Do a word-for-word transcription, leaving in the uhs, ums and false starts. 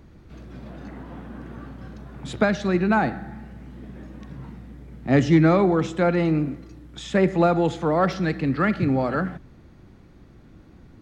especially tonight. As you know, we're studying safe levels for arsenic in drinking water.